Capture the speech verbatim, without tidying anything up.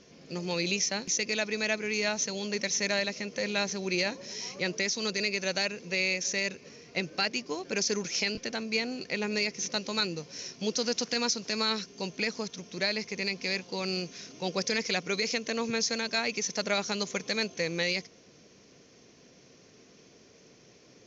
nos moviliza. Sé que la primera prioridad, segunda y tercera de la gente es la seguridad, y ante eso uno tiene que tratar de ser empático, pero ser urgente también en las medidas que se están tomando. Muchos de estos temas son temas complejos, estructurales, que tienen que ver con, con cuestiones que la propia gente nos menciona acá y que se está trabajando fuertemente en medidas